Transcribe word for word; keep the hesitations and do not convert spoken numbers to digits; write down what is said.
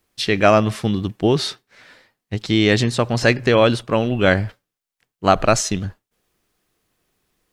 chegar lá no fundo do poço, é que a gente só consegue ter olhos para um lugar, lá para cima.